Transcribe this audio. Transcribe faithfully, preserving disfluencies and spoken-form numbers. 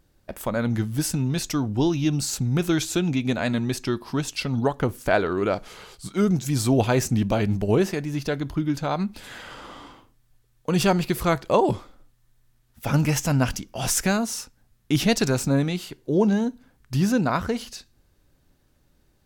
von einem gewissen Mister William Smitherson gegen einen Mister Christian Rockefeller oder irgendwie so heißen die beiden Boys, ja, die sich da geprügelt haben. Und ich habe mich gefragt, oh, waren gestern Nacht die Oscars? Ich hätte das nämlich ohne diese Nachricht